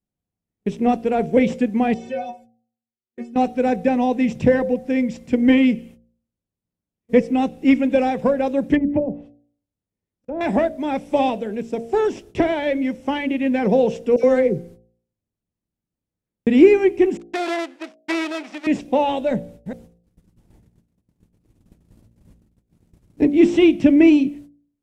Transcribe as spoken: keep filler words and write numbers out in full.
It's not that I've wasted myself. It's not that I've done all these terrible things to me. It's not even that I've hurt other people. I hurt my father, and it's the first time you find it in that whole story that he even considered the feelings of his father. And you see, to me,